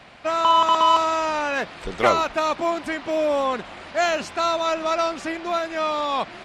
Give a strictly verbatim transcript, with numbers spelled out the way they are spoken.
Central. Catapum chimpún. Estaba el balón sin dueño.